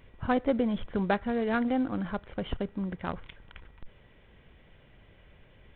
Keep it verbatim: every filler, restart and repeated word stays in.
Heute bin ich zum Bäcker gegangen und habe zwei Schrippen gekauft.